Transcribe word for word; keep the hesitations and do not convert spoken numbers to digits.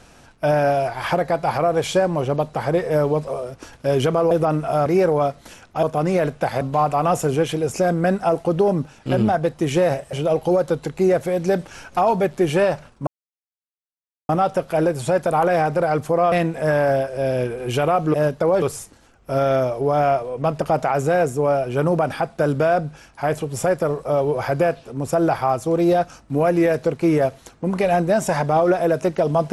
حركة أحرار الشام وجبهة تحرير جبل أيضا رير ووطنية للتحرير بعض عناصر جيش الإسلام من القدوم إما باتجاه القوات التركية في إدلب أو باتجاه مناطق التي تسيطر عليها درع الفرات من جرابلس توجس ومنطقة عزاز وجنوبا حتى الباب، حيث تسيطر وحدات مسلحة سورية موالية تركيا. ممكن أن ينسحب هؤلاء إلى تلك المنطقة